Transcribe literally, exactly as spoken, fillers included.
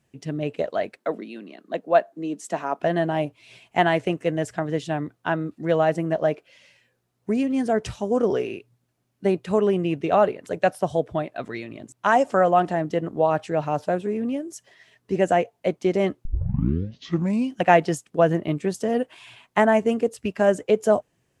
to make it like a reunion, like what needs to happen. And I, and I think in this conversation, I'm, I'm realizing that like reunions are totally, they totally need the audience. Like that's the whole point of reunions. I, for a long time, didn't watch Real Housewives reunions because I, it didn't to me, like I just wasn't interested. And I think it's because it's a